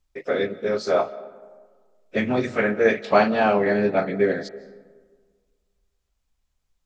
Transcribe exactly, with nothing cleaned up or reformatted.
diferente, o sea, es muy diferente de España, obviamente también de Venezuela.